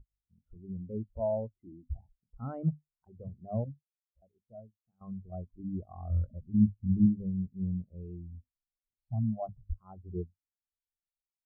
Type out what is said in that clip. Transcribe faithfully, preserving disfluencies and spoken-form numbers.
Korean baseball to pass the time. I don't know, but it does sound like we are at least moving in a somewhat positive